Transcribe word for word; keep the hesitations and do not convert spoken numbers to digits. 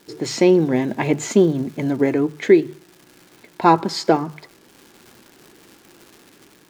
was the same wren I had seen in the red oak tree. Papa stopped